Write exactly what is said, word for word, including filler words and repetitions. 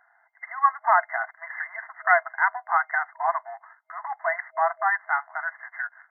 If you love the podcast, make sure you subscribe on Apple Podcasts, Audible, Google Play, Spotify, SoundCloud, or Stitcher.